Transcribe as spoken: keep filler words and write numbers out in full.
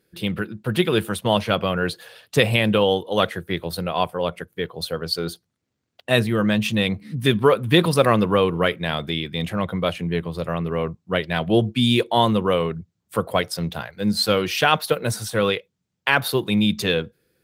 team, particularly for small shop owners, to handle electric vehicles and to offer electric vehicle services. As you were mentioning, the vehicles that are on the road right now, the, the internal combustion vehicles that are on the road right now will be on the road for quite some time. And so shops don't necessarily absolutely need to